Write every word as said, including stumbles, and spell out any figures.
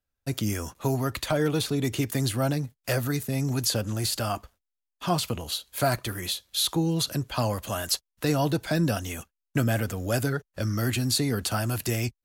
Like you, who work tirelessly to keep things running, everything would suddenly stop. Hospitals, factories, schools, and power plants, they all depend on you. No matter the weather, emergency, or time of day,